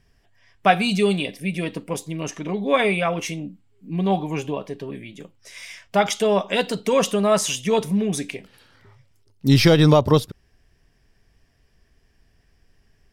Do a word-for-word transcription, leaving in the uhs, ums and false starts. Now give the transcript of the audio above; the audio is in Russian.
По видео нет. Видео это просто немножко другое. Я очень многого жду от этого видео. Так что это то, что нас ждет в музыке. Еще один вопрос.